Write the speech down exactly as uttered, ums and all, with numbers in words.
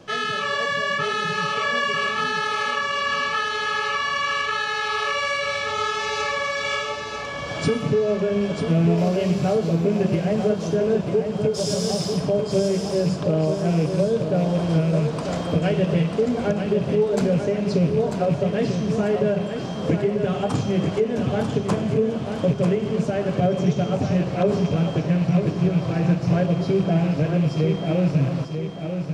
Zugführerin äh, Marlene Klaus verkündet die Einsatzstelle. Die Gruppenführer vom ersten Fahrzeug ist der R zwölf, der äh, bereitet den Innenangriff vor und wir sehen sofort auf der rechten Seite beginnt der Abschnitt Innenbrandbekämpfung, auf der linken Seite baut sich der Abschnitt Außenbrandbekämpfung bzw. zweiter Zugang Rettungsweg außen.